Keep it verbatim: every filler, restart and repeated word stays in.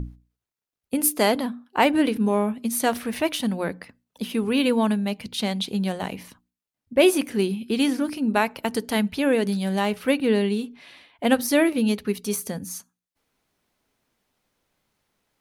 Instead, I believe more in self-reflection work if you really want to make a change in your life. Basically, it is looking back at a time period in your life regularly and observing it with distance.